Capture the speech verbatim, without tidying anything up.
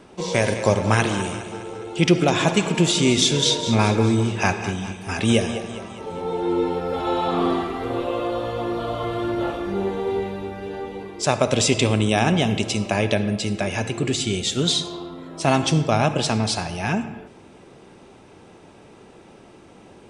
Per Cor Mariae. Hiduplah hati kudus Yesus melalui hati Maria. Sahabat Residihonian yang dicintai dan mencintai hati kudus Yesus, salam jumpa bersama saya,